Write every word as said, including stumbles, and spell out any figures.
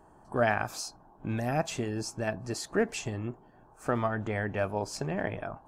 graphs matches that description from our daredevil scenario.